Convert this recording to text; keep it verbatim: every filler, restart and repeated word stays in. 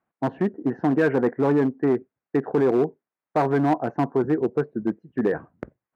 Ensuite, il s'engage avec l'Oriente Petrolero, parvenant à s'imposer au poste de titulaire.